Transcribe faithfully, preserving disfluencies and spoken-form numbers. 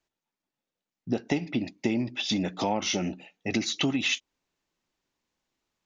Da temp in temp s'inacorschan eir ils turistas.